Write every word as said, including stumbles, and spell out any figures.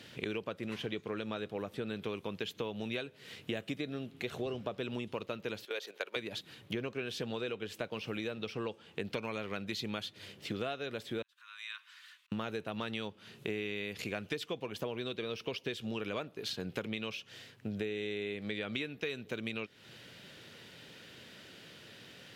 Europa tiene un serio problema de población dentro del contexto mundial y aquí tienen que jugar un papel muy importante las ciudades intermedias. Yo no creo en ese modelo que se está consolidando solo en torno a las grandísimas ciudades, las ciudades más de tamaño eh, gigantesco, porque estamos viendo determinados costes muy relevantes en términos de medio ambiente, en términos